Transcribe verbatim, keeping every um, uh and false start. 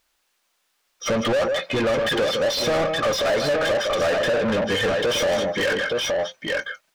Von dort gelangte das Wasser aus eigener Kraft weiter in den Behälter Schafberg.